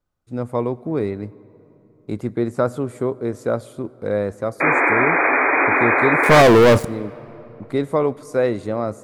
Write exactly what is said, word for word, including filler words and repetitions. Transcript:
Não falou com ele. E tipo, ele se assustou, ele se, assu, é, se assustou, porque o que ele falou, assim, o que ele falou pro Sérgio, assim,